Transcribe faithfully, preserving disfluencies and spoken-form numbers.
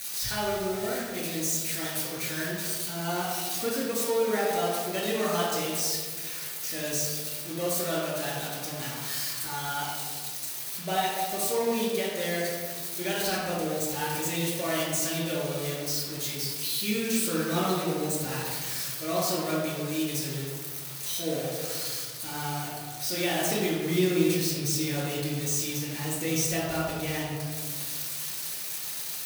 However, making this triumphant return. Uh, quickly before we wrap up, we're going to do our hot takes, because we both forgot about that up until now. Uh, but before we get there, we got to talk about the Wolfpack, because they just brought in Sonny Bill Williams, which is huge for not only the Wolfpack, but also rugby league as a whole. Uh, so yeah, that's going to be really interesting to see how they do this season as they step up again